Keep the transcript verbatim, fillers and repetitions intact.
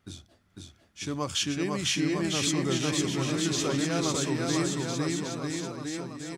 שמכשירים אישיים מן הסוג הזה, שמנסים לסייע לסובלים,